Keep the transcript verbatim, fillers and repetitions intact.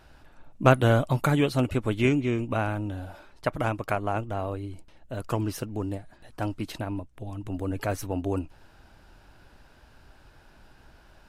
But uh, on Kaju San people young young ban Japan Bakalang Doi Comrade Bun Tang Pitch Nam upon Bombon Kazi Bombon.